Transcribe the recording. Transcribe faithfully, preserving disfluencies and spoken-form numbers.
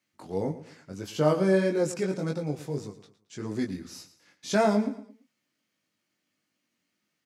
לקרוא, אז אפשר להזכיר את המטמורפוזות של אובידיוס. שם